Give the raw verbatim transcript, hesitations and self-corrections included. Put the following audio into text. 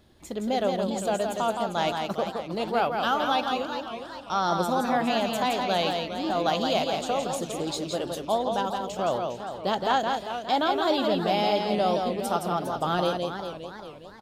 to the middle when he started talking like, Negro, I don't like you. Um, was holding her hand tight, like, you know, like he had control of the situation, but it was all about control. That, that, and I'm not even mad, you know, people talking about the bonnet.